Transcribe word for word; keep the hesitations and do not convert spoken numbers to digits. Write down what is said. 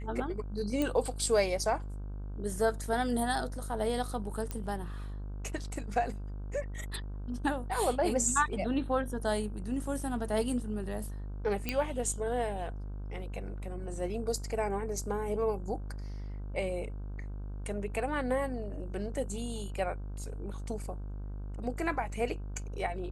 فاهمة. كانوا محدودين الافق شويه، صح. بالظبط، فانا من هنا اطلق عليا لقب وكالة البلح. كلت البلد. لا والله، يا بس جماعة ادوني فرصة، طيب ادوني فرصة، انا بتعجن في المدرسة. انا في واحده اسمها، يعني كان كانوا منزلين بوست كده عن واحده اسمها هبه مبروك. آه كان بيتكلموا عنها ان البنوته دي كانت مخطوفه. فممكن ابعتها لك يعني.